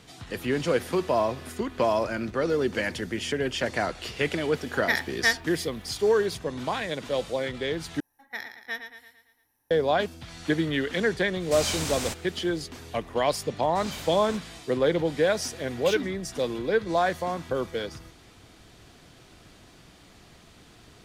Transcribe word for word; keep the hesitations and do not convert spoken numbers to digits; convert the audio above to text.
If you enjoy football, football, and brotherly banter, be sure to check out Kicking It with the Crosbys. Here's some stories from my N F L playing days. Life, giving you entertaining lessons on the pitches across the pond, fun, relatable guests, and what it means to live life on purpose.